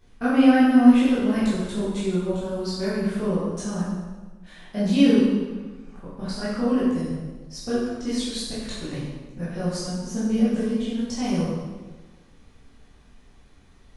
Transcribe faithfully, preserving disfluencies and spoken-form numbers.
Only I know I should have liked to have talked to you of what I was very full of at the time. And you, what must I call it then, spoke disrespectfully of Hellstones as a mere village in a tale.